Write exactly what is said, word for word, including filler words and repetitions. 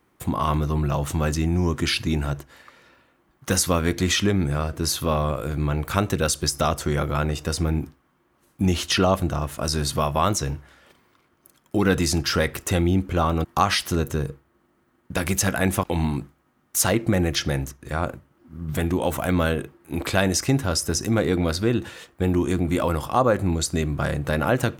vom Arm rumlaufen, weil sie nur geschrien hat. Das war wirklich schlimm, ja. Das war, man kannte das bis dato ja gar nicht, dass man nicht schlafen darf. Also es war Wahnsinn. Oder diesen Track Terminplan und Arschtritte. Da geht's halt einfach um Zeitmanagement, ja. Wenn du auf einmal ein kleines Kind hast, das immer irgendwas will, wenn du irgendwie auch noch arbeiten musst nebenbei, deinen Alltag